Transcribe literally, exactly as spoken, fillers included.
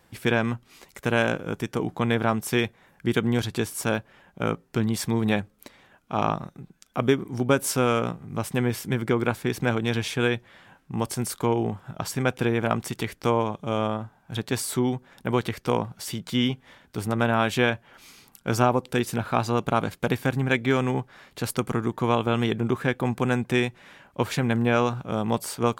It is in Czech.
firem, které tyto úkony v rámci výrobního řetězce plní smluvně. A aby vůbec vlastně my, my v geografii jsme hodně řešili mocenskou asymetrii v rámci těchto uh, řetězců nebo těchto sítí. To znamená, že závod, který se nacházel právě v periferním regionu, často produkoval velmi jednoduché komponenty, ovšem neměl uh, moc velkou